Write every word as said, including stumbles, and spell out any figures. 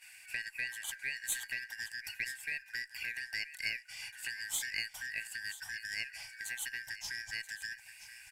From the closest point, this is going to be the twenty front, it having that out from the C R T after this cleaning up. It's also going to change out the